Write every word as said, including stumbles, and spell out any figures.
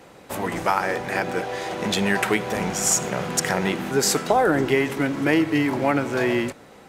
before you buy it and have the engineer tweak things. You know, it's kind of neat. The supplier engagement may be one of the